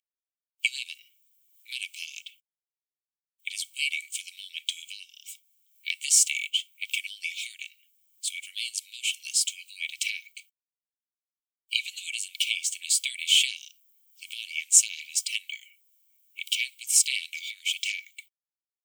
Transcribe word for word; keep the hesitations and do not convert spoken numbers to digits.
You haven't met a pod. It is waiting for the moment to evolve. At this stage, it can only harden, so it remains motionless to avoid attack. Even though it is encased in a sturdy shell, the body inside is tender. It can't withstand a harsh attack.